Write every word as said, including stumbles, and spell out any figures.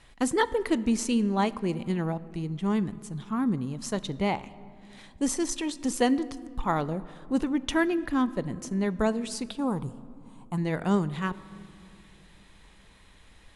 As nothing could be seen likely to interrupt the enjoyments and harmony of such a day, the sisters descended to the parlor with a returning confidence in their brother's security and their own happiness.